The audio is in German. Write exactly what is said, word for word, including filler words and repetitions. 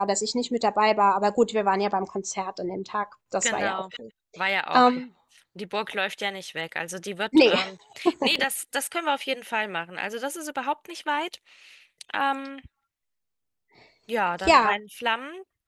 dass ich nicht mit dabei war. Aber gut, wir waren ja beim Konzert an dem Tag. Das genau. war ja auch gut. War ja auch. Ähm, Die Burg läuft ja nicht weg. Also die wird, nee. ähm, nee, das, das können wir auf jeden Fall machen. Also das ist überhaupt nicht weit. Ähm, ja, dann ja. Rheinflammen.